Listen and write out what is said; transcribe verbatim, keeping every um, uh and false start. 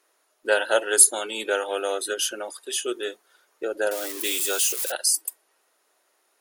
در هر رسانه‌ای در حال حاضر شناخته شده یا در آینده ایجاد شده است